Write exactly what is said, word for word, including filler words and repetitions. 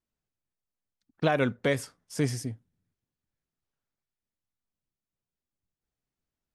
Claro, el peso. Sí, sí, sí.